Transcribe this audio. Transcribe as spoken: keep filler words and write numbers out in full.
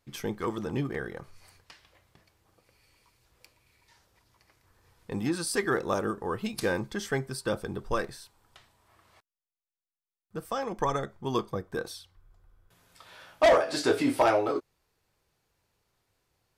shrink over the new area. And use a cigarette lighter or a heat gun to shrink the stuff into place. The final product will look like this. Alright, just a few final notes.